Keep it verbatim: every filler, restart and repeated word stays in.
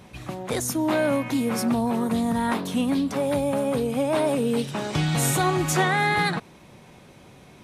This world gives more than I can take. Sometimes